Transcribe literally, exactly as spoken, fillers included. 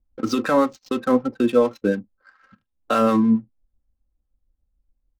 So kann man's so kann man's natürlich auch sehen. Ähm